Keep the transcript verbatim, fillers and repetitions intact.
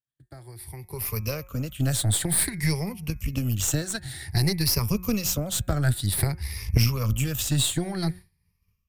Par Francofoda connaît une ascension fulgurante depuis deux mille seize, année de sa reconnaissance par la FIFA. Joueur du F C Sion,